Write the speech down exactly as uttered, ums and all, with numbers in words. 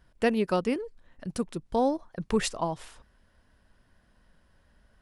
Then he got in and took the pole and pushed off.